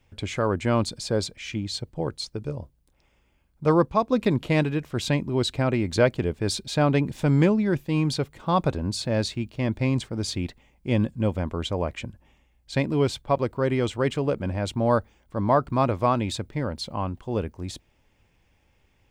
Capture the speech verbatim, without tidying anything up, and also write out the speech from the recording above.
Tishaura Jones says she supports the bill. The Republican candidate for Saint Louis County Executive is sounding familiar themes of competence as he campaigns for the seat in November's election. Saint Louis Public Radio's Rachel Lippman has more from Mark Mantovani's appearance on Politically Speaking.